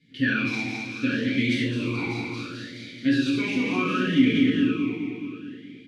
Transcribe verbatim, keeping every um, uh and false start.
Cal Education. As a special honor to you,